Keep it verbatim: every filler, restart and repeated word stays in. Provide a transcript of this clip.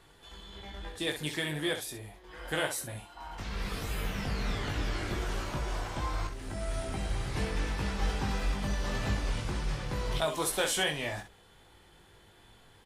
Техника инверсии. Красный. Опустошение.